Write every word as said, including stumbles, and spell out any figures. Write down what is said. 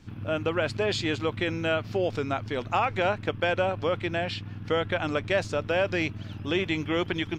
and the rest. There she is, looking uh, fourth in that field. Aga, Kabeda, Verkinesh, Furka and Lagessa, they're the leading group, and you can